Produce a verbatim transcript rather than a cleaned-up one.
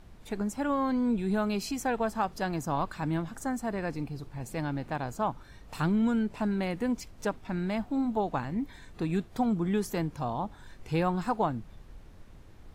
최근 새로운 유형의 시설과 사업장에서 감염 확산 사례가 지금 계속 발생함에 따라서 방문 판매 등 직접 판매, 홍보관, 또 유통 물류센터, 대형 학원,